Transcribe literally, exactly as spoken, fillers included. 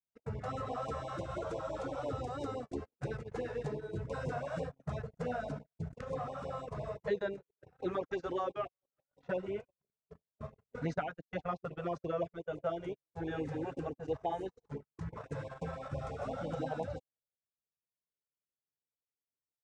إذن المركز الرابع شاهين لسعادة الشيخ ناصر بن ناصر آل أحمد الثاني مليون مبروك. المركز الخامس